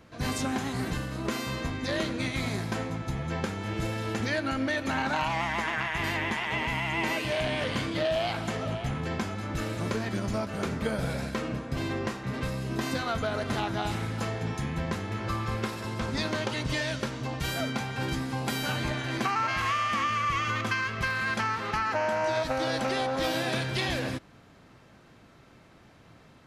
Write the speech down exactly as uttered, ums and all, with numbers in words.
That's right. Yeah, yeah. In the midnight hour. Yeah, yeah. Oh, baby, looking good. Tell her about it, Kaka. You looking good. Good, good, good, good.